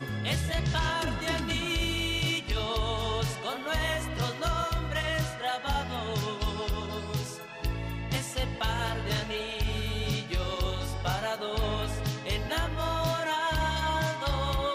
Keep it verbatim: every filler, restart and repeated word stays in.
Ese par de anillos con nuestros nombres grabados, ese par de anillos para dos enamorados.